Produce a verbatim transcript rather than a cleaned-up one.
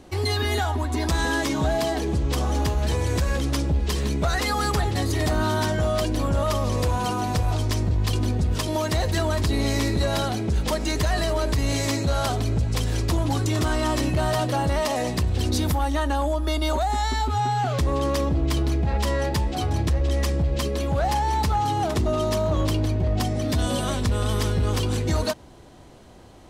Chifwanyana umini wewe